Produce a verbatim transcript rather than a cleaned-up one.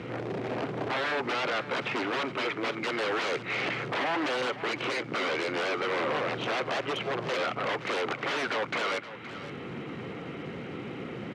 Oh, God, I bet she's one person doesn't give me away. Oh, man, if we can't do it in the other one. So I, I just want to be, okay, but please don't tell it.